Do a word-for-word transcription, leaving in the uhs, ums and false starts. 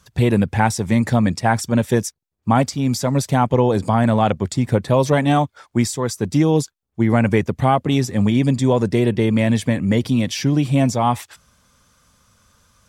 paid into passive income and tax benefits. My team, Summers Capital, is buying a lot of boutique hotels right now. We source the deals, we renovate the properties, and we even do all the day-to-day management, making it truly hands-off.